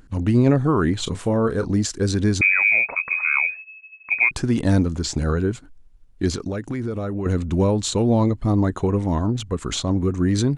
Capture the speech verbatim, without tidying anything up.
Now, being in a hurry, so far at least as it is to the end of this narrative, is it likely that I would have dwelled so long upon my coat of arms, but for some good reason?